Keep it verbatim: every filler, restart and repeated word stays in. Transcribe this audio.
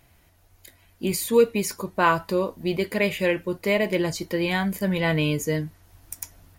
Il suo episcopato vide crescere il potere della cittadinanza milanese.